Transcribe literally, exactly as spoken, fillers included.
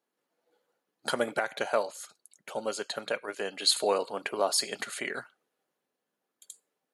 Coming back to health, Tolma's attempt at revenge is foiled when Tulasi interfere.